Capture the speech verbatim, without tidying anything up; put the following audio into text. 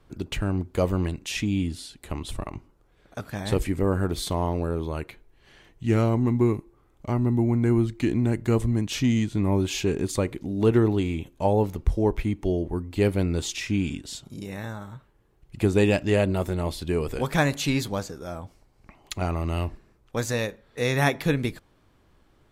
the term government cheese comes from. Okay. So if you've ever heard a song where it was like, yeah, I remember I remember when they was getting that government cheese and all this shit. It's like literally all of the poor people were given this cheese. Yeah. Because they they had nothing else to do with it. What kind of cheese was it, though? I don't know. Was it... It had, couldn't be...